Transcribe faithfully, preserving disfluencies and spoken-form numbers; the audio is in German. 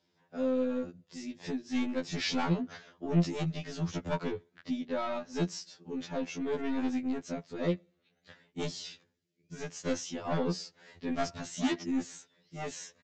Äh, sie sehen ganz viele Schlangen und eben die gesuchte Pocke, die da sitzt und halt schon mehr oder weniger resigniert sagt, so ey, ich sitze das hier aus. Denn was passiert ist, ist,